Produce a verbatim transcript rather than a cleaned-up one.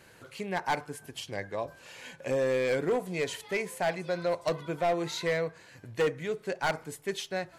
kina artystycznego. Również w tej sali będą odbywały się debiuty artystyczne